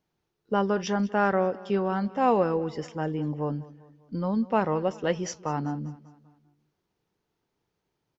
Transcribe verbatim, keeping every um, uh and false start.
La loĝantaro, kiu antaŭe uzis la lingvon, nun parolas la hispanan.